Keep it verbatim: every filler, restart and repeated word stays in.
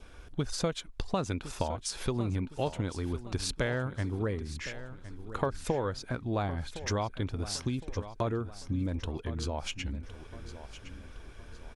With such pleasant thoughts filling him alternately with despair and rage, Carthoris at last dropped into the sleep of utter mental exhaustion.